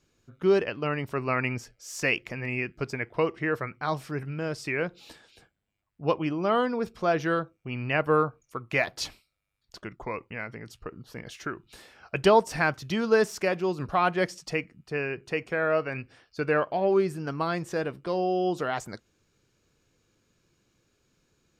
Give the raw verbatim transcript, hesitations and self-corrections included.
good at learning for learning's sake. And then he puts in a quote here from Alfred Mercier. What we learn with pleasure, we never forget. It's a good quote. Yeah, I think it's, I think it's true. Adults have to-do lists, schedules, and projects to take to take care of, and so they're always in the mindset of goals or asking the